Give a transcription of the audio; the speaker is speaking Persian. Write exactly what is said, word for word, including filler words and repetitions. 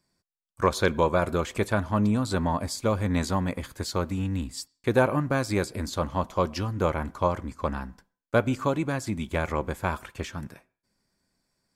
راسل باور داشت که تنها نیاز ما اصلاح نظام اقتصادی نیست که در آن بعضی از انسانها تا جان دارند کار می کنند و بیکاری بعضی دیگر را به فقر کشانده.